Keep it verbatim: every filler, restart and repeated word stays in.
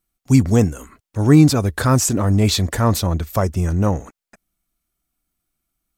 We win them. Marines are the constant our nation counts on to fight the unknown.